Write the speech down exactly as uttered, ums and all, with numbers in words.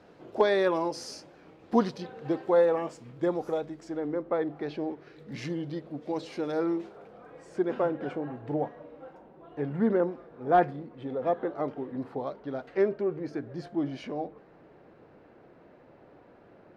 cohérence politique, de cohérence démocratique. Ce n'est même pas une question juridique ou constitutionnelle, ce n'est pas une question de droit. Et lui-même l'a dit, je le rappelle encore une fois, qu'il a introduit cette disposition